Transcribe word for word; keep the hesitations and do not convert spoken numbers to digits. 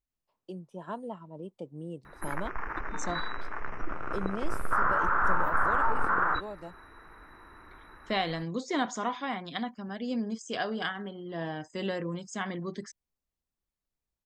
أنتِ عاملة عملية تجميل، فاهمة؟ صح. الناس بقت مأفورة أوي في الموضوع ده. فعلًا. بُصّي، أنا بصراحة يعني أنا كمريم نِفْسي أوي أعمل filler ونِفْسي أعمل botox